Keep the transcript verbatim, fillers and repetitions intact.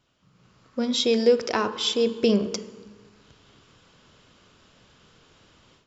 When she looked up, she beamed.